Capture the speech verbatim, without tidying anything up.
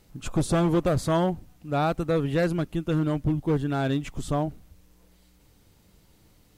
Discussão e votação da ata da vigésima quinta reunião pública ordinária. Em discussão.